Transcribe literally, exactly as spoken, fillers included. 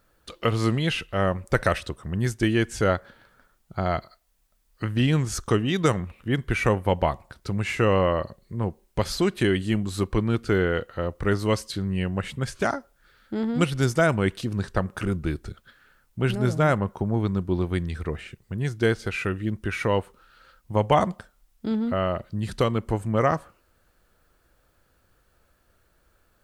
Розумієш, така штука. Мені здається, він з ковідом, він пішов ва-банк. Тому що, ну, по суті, їм зупинити производственні мощності, угу. Ми ж не знаємо, які в них там кредити. Ми ж ну, не знаємо, кому вони були винні гроші. Мені здається, що він пішов ва-банк, угу. а, ніхто не повмирав.